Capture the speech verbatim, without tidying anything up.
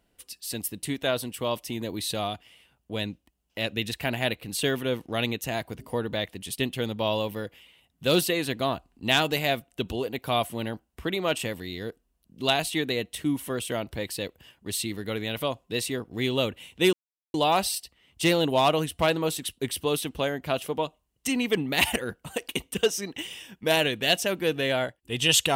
since the two thousand twelve team that we saw when they just kind of had a conservative running attack with a quarterback that just didn't turn the ball over. Those days are gone. Now they have the Biletnikoff winner pretty much every year. Last year they had two first-round picks at receiver go to the N F L. This year, reload. They lost Jalen Waddle. He's probably the most ex- explosive player in college football. Didn't even matter. Like, it doesn't matter. That's how good they are. They just got